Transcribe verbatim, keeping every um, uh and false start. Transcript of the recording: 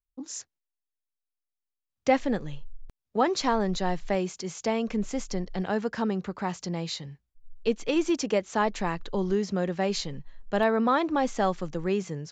Definitely. One challenge I've faced is staying consistent and overcoming procrastination. It's easy to get sidetracked or lose motivation, but I remind myself of the reasons